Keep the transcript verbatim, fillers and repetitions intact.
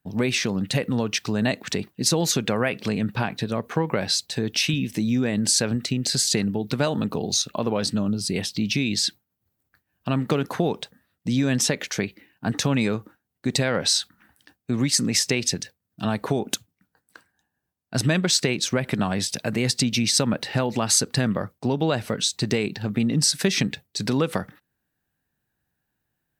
racial and technological inequity, it's also directly impacted our progress to achieve the U N's seventeen Sustainable Development Goals, otherwise known as the S D Gs. And I'm going to quote the U N Secretary Antonio Guterres, who recently stated, and I quote, "As member states recognised at the S D G summit held last September, global efforts to date have been insufficient to deliver